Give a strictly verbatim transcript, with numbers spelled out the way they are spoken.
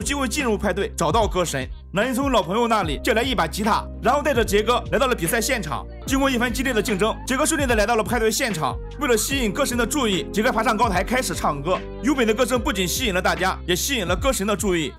机会进入派对，找到歌神。男一从老朋友那里借来一把吉他，然后带着杰哥来到了比赛现场。经过一番激烈的竞争，杰哥顺利的来到了派对现场。为了吸引歌神的注意，杰哥爬上高台开始唱歌。优美的歌声不仅吸引了大家，也吸引了歌神的注意。